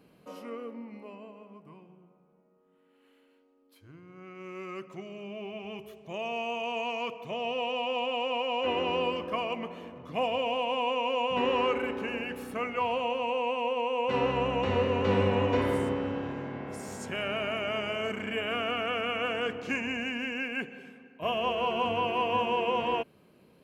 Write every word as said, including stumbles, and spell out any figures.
Żenada tecut потоком горьких слез все реки